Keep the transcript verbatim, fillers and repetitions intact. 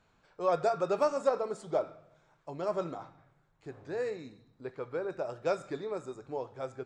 בדבר הזה אדם מסוגל. אומר אבל מה? כדי לקבל את הארגז כלים הזה, זה כמו ארגז גדול.